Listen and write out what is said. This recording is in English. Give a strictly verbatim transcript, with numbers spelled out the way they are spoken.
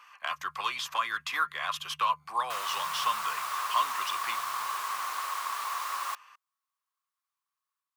after police fired tear gas to stop brawls on Sunday. Hundreds of people